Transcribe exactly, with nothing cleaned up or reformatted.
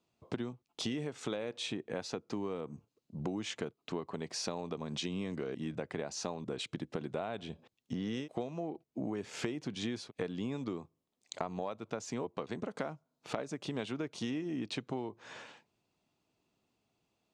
próprio que reflete essa tua busca, tua conexão da mandinga e da criação da espiritualidade. E como o efeito disso é lindo, a moda tá assim, opa, vem pra cá, faz aqui, me ajuda aqui, e tipo...